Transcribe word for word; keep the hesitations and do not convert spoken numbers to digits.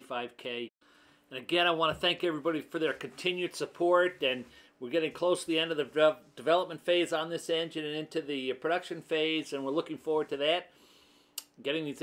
five K. And again, I want to thank everybody for their continued support, and we're getting close to the end of the de development phase on this engine and into the production phase, and we're looking forward to that. Getting these